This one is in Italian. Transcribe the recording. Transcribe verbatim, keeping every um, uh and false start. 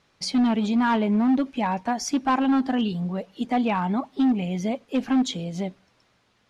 Nella versione originale non doppiata si parlano tre lingue: italiano, inglese e francese.